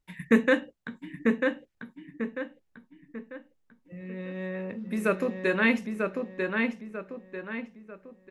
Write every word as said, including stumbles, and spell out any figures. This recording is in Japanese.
えー、ビザ取ってない、ビザ取ってない、ビザ取ってない、ビザ取って